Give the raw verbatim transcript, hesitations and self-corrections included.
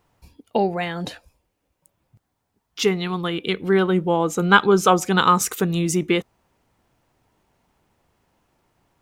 all round. Genuinely, it really was. And that was, I was going to ask for newsy bits.